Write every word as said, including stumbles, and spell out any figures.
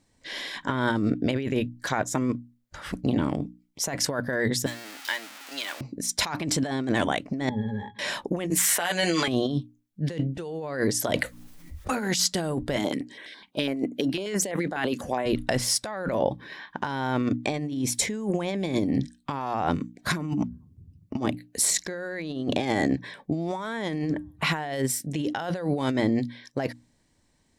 Um, maybe they caught some, you know, sex workers and, and you know, was talking to them and they're like, nah. When suddenly the doors like burst open and it gives everybody quite a startle. Um, and these two women um, come like scurrying in. One has the other woman like